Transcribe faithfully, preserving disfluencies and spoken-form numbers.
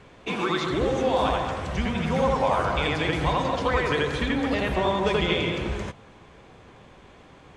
Increase worldwide. Do your part and take public transit to and from the game.